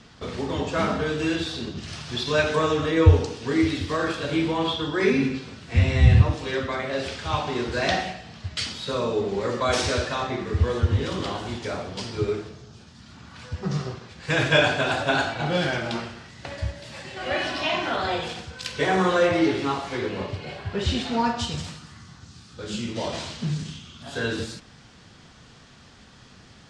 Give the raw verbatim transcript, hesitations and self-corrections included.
We're going to try to do this and just let Brother Neil read his verse that he wants to read, and hopefully everybody has a copy of that. So everybody's got a copy of Brother Neil? No, he's got one. Good. Where's the camera lady? Camera lady is not feeling well today. But she's watching. But she's watching. Says